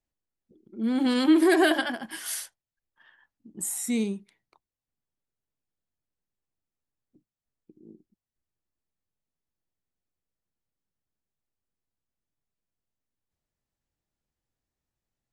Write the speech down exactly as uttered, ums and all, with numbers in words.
Uhum. Sim.